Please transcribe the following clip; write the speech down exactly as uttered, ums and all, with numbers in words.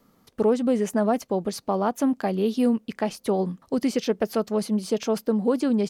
з просьбай заснаваць побач з палацам калегіум і касцёл. У тысяча пятьсот восемьдесят шостым годзе ў